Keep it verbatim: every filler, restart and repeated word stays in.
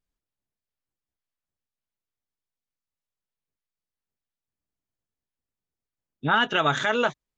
Ah, trabajarla.